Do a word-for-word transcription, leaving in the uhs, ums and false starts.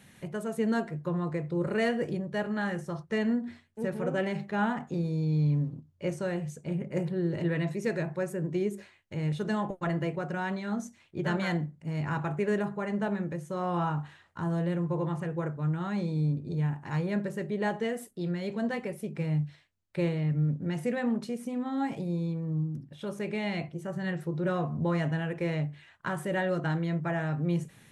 estás haciendo que como que tu red interna de sostén se Ujú. fortalezca y eso es, es- es el, el beneficio que después sentís. Eh, yo tengo cuarenta y cuatro años y Ajá. también eh, a partir de los cuarenta me empezó a, a doler un poco más el cuerpo, ¿no? Y, y a- ahí empecé Pilates y me di cuenta que sí, que, que me sirve muchísimo y mm, yo sé que quizás en el futuro voy a tener que hacer algo también para mis